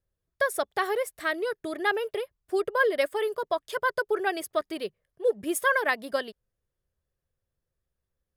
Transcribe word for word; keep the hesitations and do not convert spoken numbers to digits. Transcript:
ଗତ ସପ୍ତାହରେ ସ୍ଥାନୀୟ ଟୁର୍ଣ୍ଣାମେଣ୍ଟରେ ଫୁଟବଲ୍ ରେଫରୀଙ୍କ ପକ୍ଷପାତପୂର୍ଣ୍ଣ ନିଷ୍ପତ୍ତିରେ ମୁଁ ଭୀଷଣ ରାଗିଗଲି।